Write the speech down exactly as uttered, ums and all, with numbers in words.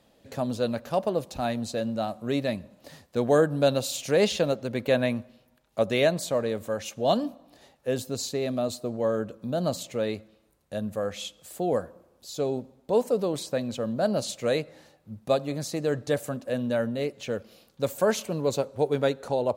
comes in a couple of times in that reading. The word ministration at the beginning, at the end, sorry, of verse one is the same as the word ministry in verse four. So both of those things are ministry, but you can see they're different in their nature. The first one was a, what we might call a